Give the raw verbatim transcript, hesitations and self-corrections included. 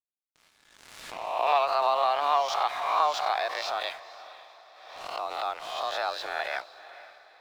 Omalla tavallaan hauska, hauska episodi. On ton sosiaalisen median